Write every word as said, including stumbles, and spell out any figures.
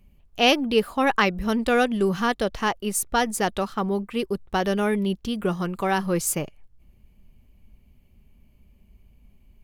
এক দেশৰ আভ্যন্তৰত লোহা তথা ইস্পাৎজাত সামগ্ৰী উৎপাদনৰ নীতি গ্ৰহণ কৰা হৈছে।